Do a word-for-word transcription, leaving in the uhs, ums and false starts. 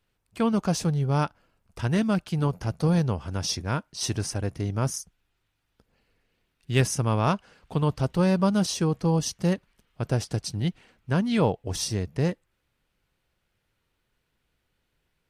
今日の箇所には種まきの例えの話が記されています。イエス様はこの例え話を通して私たちに何を教えて